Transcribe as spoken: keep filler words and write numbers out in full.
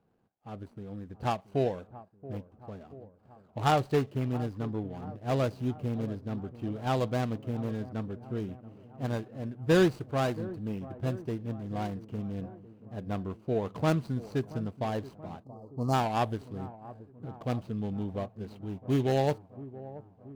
Obviously, only the top four make the playoff. Ohio State came in as number one. L S U came in as number two. Alabama came in as number three. And, a, and very surprising to me, the Penn State Nittany Lions came in at number four. Clemson sits in the five spot. Well, now, obviously, Clemson will move up this week. We will all